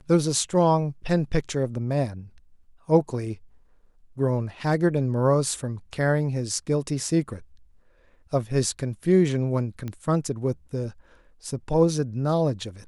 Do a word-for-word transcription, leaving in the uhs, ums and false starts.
There's a strong pen picture of the man, Oakley, grown haggard and morose from carrying his guilty secret, of his confusion when confronted with the supposed knowledge of it.